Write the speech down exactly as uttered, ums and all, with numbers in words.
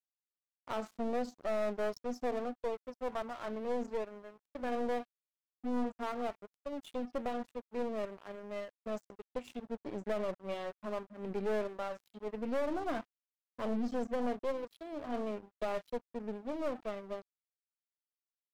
Aslında e, doğrusunu söylemek gerekirse bana anime izliyorum demişti. Ben de hmm, tamam yapmıştım. Çünkü ben çok bilmiyorum anime nasıl bir tür. Çünkü hiç izlemedim yani. Tamam hani biliyorum, bazı şeyleri biliyorum ama hani hiç izlemediğim için hani gerçek bir bilgim yok yani.